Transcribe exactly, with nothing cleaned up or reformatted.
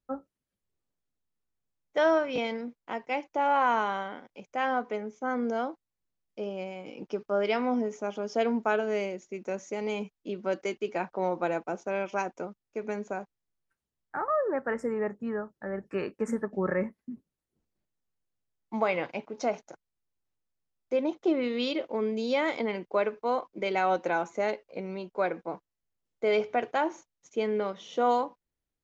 Todo bien. Acá estaba, estaba pensando eh, que podríamos desarrollar un par de situaciones hipotéticas como para pasar el rato. ¿Qué pensás? Ah, me parece divertido. A ver, ¿qué, qué se te ocurre? Bueno, escucha esto. Tenés que vivir un día en el cuerpo de la otra, o sea, en mi cuerpo. Te despertás siendo yo